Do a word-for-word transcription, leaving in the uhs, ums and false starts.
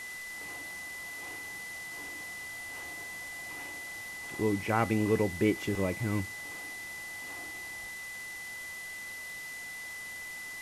Little jobbing little bitches like him.